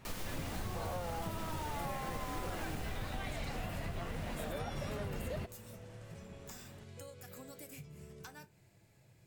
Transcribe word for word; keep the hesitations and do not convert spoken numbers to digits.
どうかこの手であな